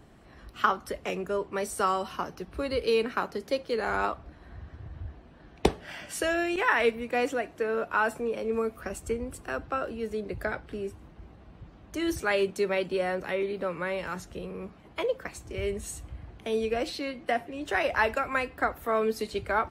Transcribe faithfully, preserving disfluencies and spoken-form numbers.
how to angle myself, how to put it in, how to take it out. So yeah, if you guys like to ask me any more questions about using the card, please do slide into my D Ms. I really don't mind asking any questions, and you guys should definitely try it. I got my cup from Sushi Cup.